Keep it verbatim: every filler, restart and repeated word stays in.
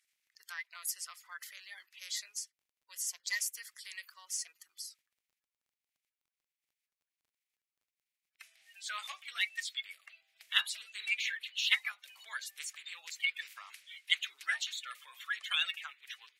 the diagnosis of heart failure in patients with suggestive clinical symptoms. So I hope you liked this video. Absolutely make sure to check out the course this video was taken from and to register for a free trial account which will